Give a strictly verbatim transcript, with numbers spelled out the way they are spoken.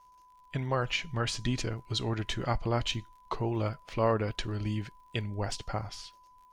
In March, "Mercedita" was ordered to Apalachicola, Florida to relieve in West Pass.